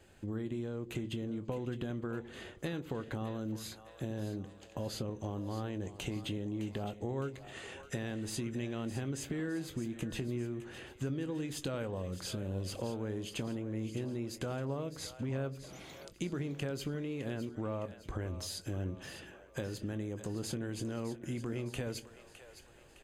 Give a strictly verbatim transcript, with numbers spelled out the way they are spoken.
Radio, K G N U Boulder, Denver, and Fort Collins, and also online at K G N U dot org. And this evening on Hemispheres, we continue the Middle East dialogues. As always, joining me in these dialogues, we have Ibrahim Kazrouni and Rob Prince. And as many of the listeners know, Ibrahim Kaz